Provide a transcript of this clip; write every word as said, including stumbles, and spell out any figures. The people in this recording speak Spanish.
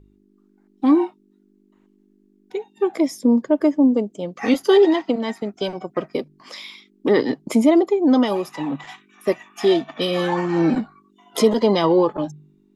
Mm, sí, creo que es un, creo que es un buen tiempo. Yo estoy en el gimnasio un tiempo porque eh, sinceramente no me gusta mucho. O sea, sí, em, siento que me aburro.